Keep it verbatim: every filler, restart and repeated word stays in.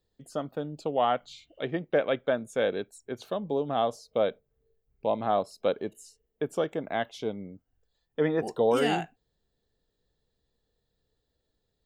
something to watch. I think that, like Ben said, it's it's from Blumhouse, but Blumhouse, but it's it's like an action. I mean, it's gory. Yeah.